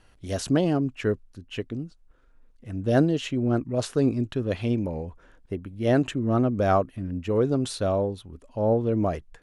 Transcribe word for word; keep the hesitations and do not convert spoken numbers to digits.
"Yes, ma'am," chirped the chickens. And then as she went rustling into the haymow, they began to run about and enjoy themselves with all their might.